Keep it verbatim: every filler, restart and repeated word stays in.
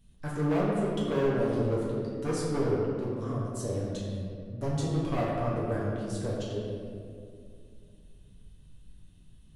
After longing for it to go away, he lifted. This word did Muhammad say unto me. Then to depart upon the ground he stretched it.